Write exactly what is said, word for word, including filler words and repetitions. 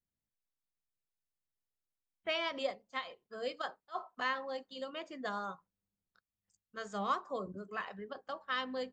Xe điện chạy với vận tốc ba mươi ki lô mét trên giờ mà gió thổi ngược lại với vận tốc hai mươi